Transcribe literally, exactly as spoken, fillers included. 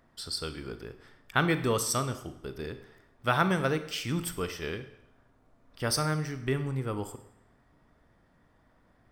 حسابی بده، هم یه داستان خوب بده و هم اینقدر کیوت باشه که اصلا همینجور بمونی و با خود